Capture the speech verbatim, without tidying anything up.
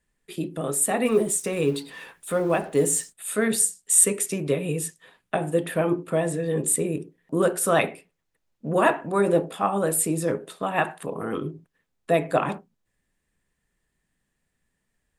people, setting the stage for what this first sixty days of the Trump presidency looks like. What were the policies or platform that got